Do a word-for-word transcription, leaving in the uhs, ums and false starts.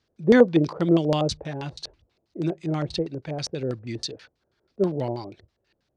there have been criminal laws passed in, the, in our state in the past that are abusive. They're wrong.